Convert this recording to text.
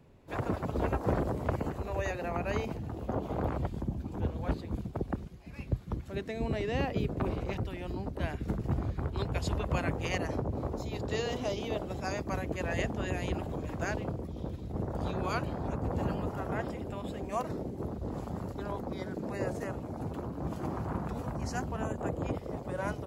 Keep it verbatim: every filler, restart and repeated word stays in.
Estas personas, pues, no voy a grabar ahí. Pero watchen. Para que tengan una idea, y pues esto yo nunca, nunca supe para qué era. Si ustedes ahí, ¿verdad?, saben para qué era esto, dejen ahí en los comentarios. Igual, aquí tenemos otra racha, aquí está un señor. Creo que él puede hacer. Quizás por eso está aquí esperando.